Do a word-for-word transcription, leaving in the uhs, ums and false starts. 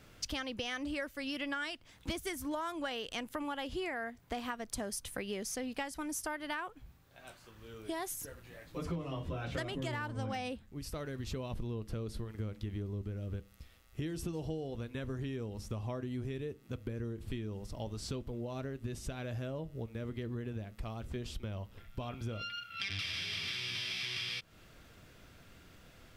County Band here for you tonight. This is Longway, and from what I hear, they have a toast for you. So you guys want to start it out? Absolutely. Yes? What's going on, Flash? Let me get out of the way. We start every show off with a little toast. We're going to go ahead and give you a little bit of it. Here's to the hole that never heals. The harder you hit it, the better it feels. All the soap and water this side of hell will never get rid of that codfish smell. Bottoms up.